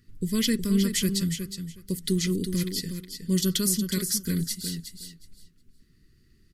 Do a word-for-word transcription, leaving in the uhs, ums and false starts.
Uważaj pan na przeciąg, powtórzył uparcie. Można czasem kark skręcić.